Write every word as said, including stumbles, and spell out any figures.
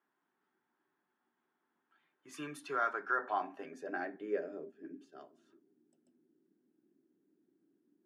He seems to have a grip on things, an idea of himself.